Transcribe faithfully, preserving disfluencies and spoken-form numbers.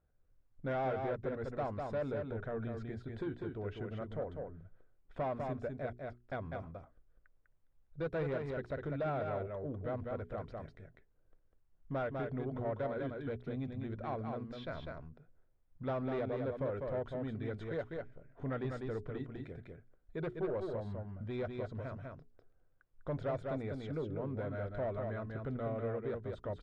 När jag arbetade med stamceller på Karolinska institutet år tjugohundratolv fanns inte ett enda. Detta är helt spektakulära och oväntade framsteg. Märkligt nog har denna utveckling inte blivit allmänt känd. Bland ledande företags- och myndighetschefer, journalister och politiker är det få som vet vad som hänt. Kontrasten är slående när jag talar med entreprenörer och vetenskapsmän